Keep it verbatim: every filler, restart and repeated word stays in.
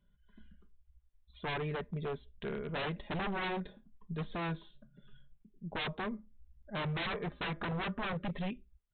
Sorry, let me just uh, write hello world. This is Gautam, and now if I convert to M P three,